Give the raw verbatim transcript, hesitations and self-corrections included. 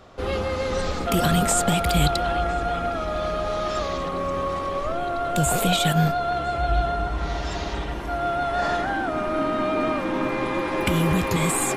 The unexpected. The vision. Be witness.